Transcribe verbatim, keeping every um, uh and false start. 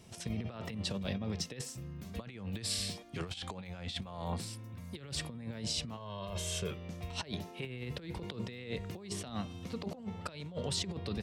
すぎるバー店長の山口です。マリオンです。よろしくお願いします。よろしくお願いします。はい、えー、ということでおいさん、ちょっと今回もお仕事で